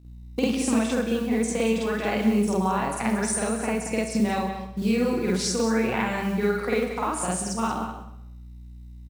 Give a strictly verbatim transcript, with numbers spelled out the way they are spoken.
Thank you so much for being here today, Georgia. It means a lot, and we're so excited to get to know you, your story, and your creative process as well.